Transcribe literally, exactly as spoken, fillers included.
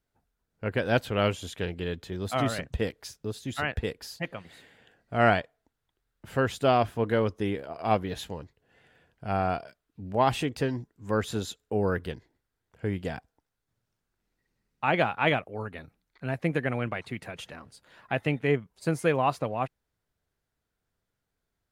Okay, that's what I was just going to get into. Let's All do right. some picks. Let's do some right. picks. Pick 'em. All right. First off, we'll go with the obvious one. Uh, Washington versus Oregon. Who you got? I got I got Oregon, and I think they're going to win by two touchdowns. I think they've since they lost to Washington.